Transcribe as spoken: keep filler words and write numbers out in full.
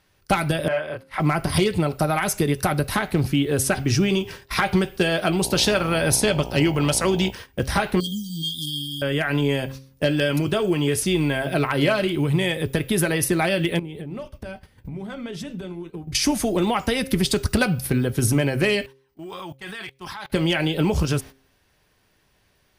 قاعدة مع تحيتنا القضاء العسكري قاعدة تحاكم في السحب جويني، حاكمت المستشار السابق أيوب المسعودي، تحاكم يعني المدون ياسين العياري. وهنا التركيز على ياسين العياري لأن النقطة مهمة جدا، وشوفوا المعطيات كيفاش تتقلب في الزمان هذا. وكذلك تحاكم يعني المخرج